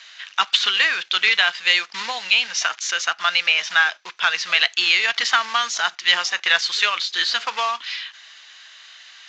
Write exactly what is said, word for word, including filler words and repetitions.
Absolut, och det är därför vi har gjort många insatser så att man är med i sådana här upphandling som hela E U gör tillsammans, att vi har sett till att Socialstyrelsen får vara